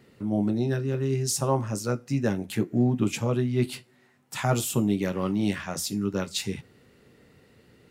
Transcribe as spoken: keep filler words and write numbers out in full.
مومنین علی علیه السلام حضرت دیدن که او دچار یک ترس و نگرانی هست، این رو در چه